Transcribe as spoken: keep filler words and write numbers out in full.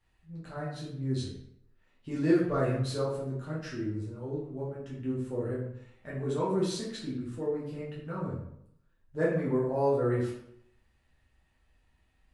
kinds of music. He lived by himself in the country with an old woman to do for him, and was over sixty before we came to know him. Then we were all very